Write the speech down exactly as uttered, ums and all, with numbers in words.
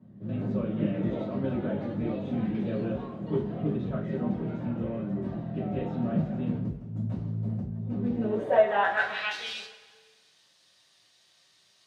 So yeah, just, I'm really grateful for the opportunity to be able to put, put this tracksuit on, put this things on, and get, get some races in. We can all say that, that we're happy